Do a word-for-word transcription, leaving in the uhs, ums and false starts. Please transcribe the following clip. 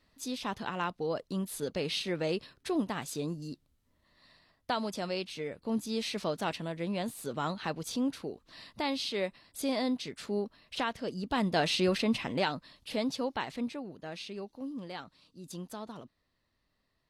击沙特阿拉伯因此被视为重大嫌疑。到目前为止，攻击是否造成了人员死亡还不清楚，但是 C N N 指出，沙特一半的石油生产量、全球百分之五的石油供应量已经遭到了